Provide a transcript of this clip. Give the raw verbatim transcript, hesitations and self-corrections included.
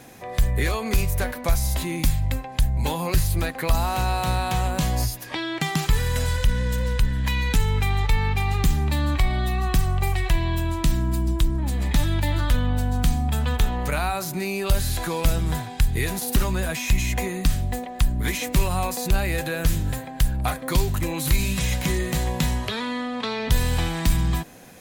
Jo, mít tak pastí, mohli jsme klást. Prázdný les kolem, jen stromy a šišky, vyšplhal jsi na jeden a kouknul z výšky.